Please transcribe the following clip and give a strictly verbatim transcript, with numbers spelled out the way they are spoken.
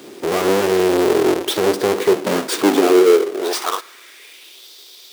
dwa czternastego kwietnia studia ze Stanów